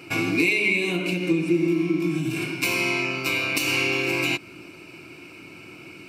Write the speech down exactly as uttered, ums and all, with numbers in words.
Veia que é por vir